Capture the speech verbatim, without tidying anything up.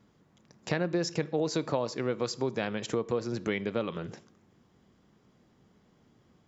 Cannabis can also cause irreversible damage to a person's brain development.